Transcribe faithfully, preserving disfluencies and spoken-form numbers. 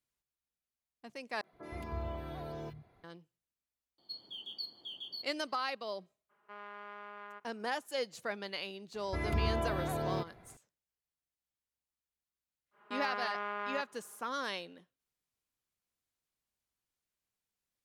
I think I... In the Bible, a message from an angel demands a response. You have a, you have to sign